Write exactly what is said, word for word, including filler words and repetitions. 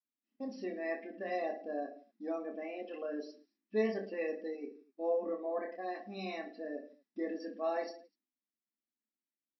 And soon after that the young evangelist visited the older Mordecai Ham to get his advice.